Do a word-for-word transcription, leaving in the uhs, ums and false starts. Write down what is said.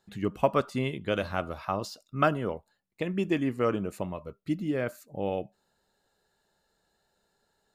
to your property, you got to have a house manual. It can be delivered in the form of a P D F or